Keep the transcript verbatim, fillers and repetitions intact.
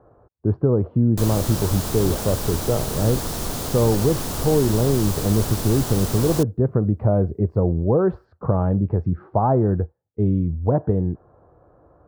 there's still a huge amount of people who stay with Frustrate Go, right? So with Tory Lanez and this situation, it's a little bit different because it's a worse crime because he fired a weapon